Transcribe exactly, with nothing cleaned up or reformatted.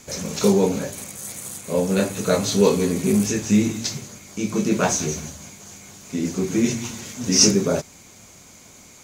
ke wong nek oleh tukang suwuk iki mesti diikuti pasien diikuti diikuti pasien